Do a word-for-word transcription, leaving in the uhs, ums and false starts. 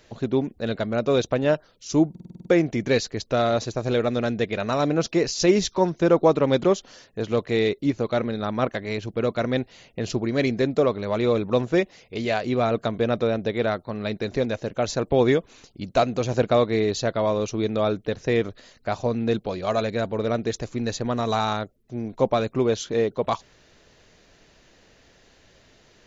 Ojitum, en el Campeonato de España sub veintitrés, que está, se está celebrando en Antequera. Nada menos que seis coma cero cuatro metros es lo que hizo Carmen en la marca que superó Carmen en su primer intento, lo que le valió el bronce. Ella iba al Campeonato de Antequera con la intención de acercarse al podio y tanto se ha acercado que se ha acabado subiendo al tercer cajón del podio. Ahora le queda por delante este fin de semana la Copa de Clubes, eh, Copa